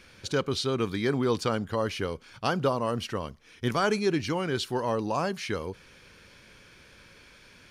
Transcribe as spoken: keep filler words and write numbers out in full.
This episode of the In Wheel Time Car Show. I'm Don Armstrong, inviting you to join us for our live show